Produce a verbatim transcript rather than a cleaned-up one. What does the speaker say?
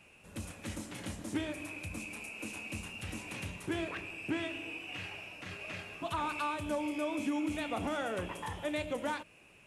Bit, bit, bit. But I, I know, no, you never heard. And they can rap.